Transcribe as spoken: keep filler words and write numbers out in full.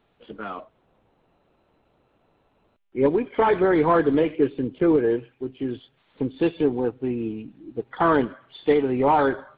about? Yeah, we've tried very hard to make this intuitive, which is consistent with the, the current state of the art